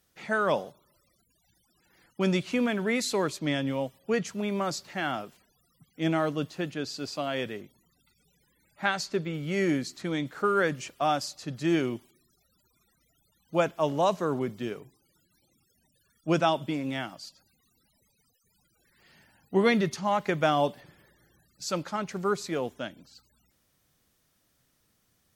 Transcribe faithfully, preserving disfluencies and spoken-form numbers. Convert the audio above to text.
peril when the human resource manual, which we must have in our litigious society, has to be used to encourage us to do what a lover would do without being asked. We're going to talk about some controversial things.